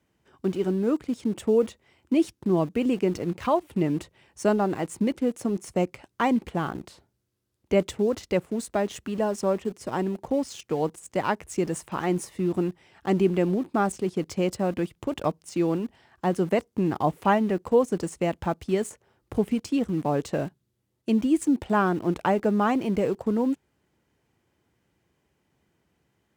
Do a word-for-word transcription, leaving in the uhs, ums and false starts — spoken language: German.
und ihren möglichen Tod nicht nur billigend in Kauf nimmt, sondern als Mittel zum Zweck einplant. Der Tod der Fußballspieler sollte zu einem Kurssturz der Aktie des Vereins führen, an dem der mutmaßliche Täter durch Put-Optionen, also Wetten auf fallende Kurse des Wertpapiers, profitieren wollte. In diesem Plan und allgemein in der Ökonomie